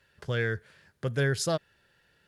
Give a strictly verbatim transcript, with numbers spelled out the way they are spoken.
player, but there's some